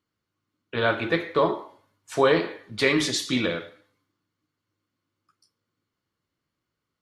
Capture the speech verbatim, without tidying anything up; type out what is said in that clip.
El arquitecto fue James Spiller.